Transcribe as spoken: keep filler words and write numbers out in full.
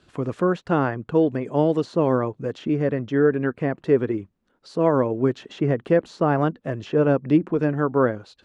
for the first time told me all the sorrow that she had endured in her captivity, sorrow which she had kept silent and shut up deep within her breast.